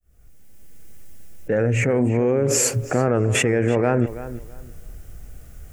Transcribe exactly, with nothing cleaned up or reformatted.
The Last of Us, cara, não cheguei a jogar.